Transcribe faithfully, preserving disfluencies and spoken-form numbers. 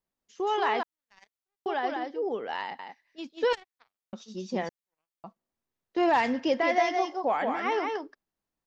说来不来就不来，你最好提前，对吧？你给大家一个缓，哪有